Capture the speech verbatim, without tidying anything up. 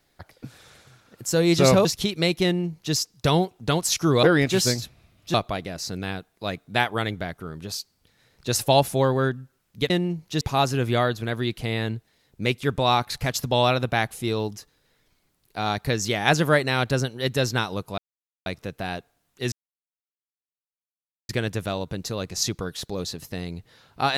So you just so, hope, just keep making, just don't don't screw up. Very interesting. Just, just up, I guess, in that like that running back room. Just just fall forward, get in just positive yards whenever you can, make your blocks, catch the ball out of the backfield. Because uh, yeah, as of right now, it doesn't it does not look like like that that is going to develop into like a super explosive thing. Uh,